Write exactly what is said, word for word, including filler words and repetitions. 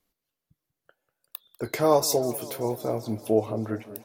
The car sold for twelve thousand four hundred.